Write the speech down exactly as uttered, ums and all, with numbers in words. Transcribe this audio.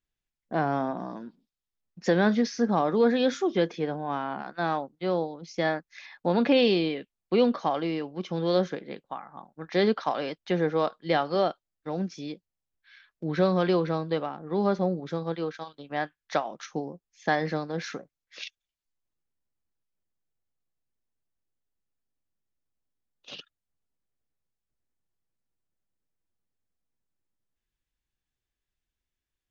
嗯、怎么样去思考？如果是一个数学题的话，那我们就先，我们可以不用考虑无穷多的水这一块儿哈，我们直接去考虑，就是说两个容积，五升和六升，对吧？如何从五升和六升里面找出三升的水？